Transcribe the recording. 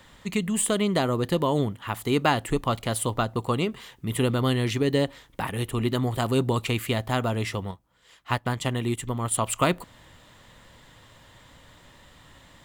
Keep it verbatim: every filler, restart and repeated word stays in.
که دوست دارین در رابطه با اون هفته بعد توی پادکست صحبت بکنیم میتونه به ما انرژی بده برای تولید محتوای با کیفیت تر برای شما. حتما کانال یوتیوب ما رو سابسکرایب